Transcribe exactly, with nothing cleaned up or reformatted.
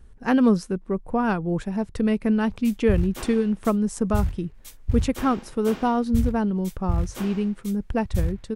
Animals that require water have to make a nightly journey to and from the Sabaki, which accounts for the thousands of animal paths leading from the plateau to